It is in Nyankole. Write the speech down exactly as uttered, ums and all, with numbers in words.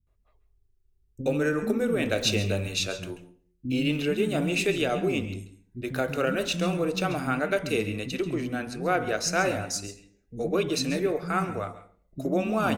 Omuri rukumi rwenda kyenda n'eshatu irindiro ry'enyamaishwa rya Bwindi rikatoranwa ekitongole ky'amahanga agateeraine kirikujunaanizibwa bya sayansi, obwegyese n'ebyobuhangwa kuba omwanya